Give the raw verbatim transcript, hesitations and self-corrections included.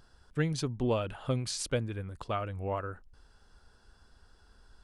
Rings of blood hung suspended in the clouding water.